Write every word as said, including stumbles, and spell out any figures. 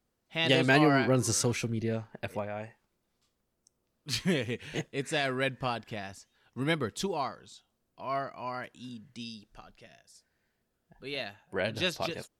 Handles yeah, Emmanuel are, runs the social media, F Y I. It's at Red Podcast. Remember, two R's. R R E D Podcast. But yeah. Red just, Podcast. Just,